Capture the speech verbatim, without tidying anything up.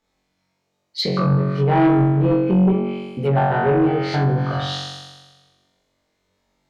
Se convertirá en un príncipe de la Academia de San Lucas.